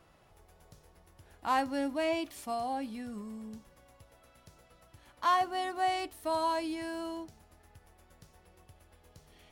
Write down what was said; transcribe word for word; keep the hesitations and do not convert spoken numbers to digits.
I will wait for you. I will wait for you.